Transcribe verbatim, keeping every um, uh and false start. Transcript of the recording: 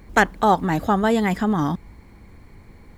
ตัดออกหมายความว่ายังไงคะหมอ